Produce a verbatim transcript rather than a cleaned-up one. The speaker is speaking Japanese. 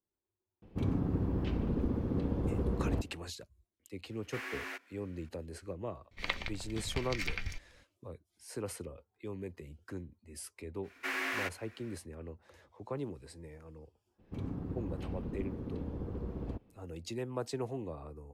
えー、借りてきました。で、昨日ちょっと読んでいたんですが、まあ、ビジネス書なんで、まあ、スラスラ読めていくんですけど、まあ、最近ですね、あの、他にもですね、あの、本が溜まっているのと、あの、一年待ちの本が、あの、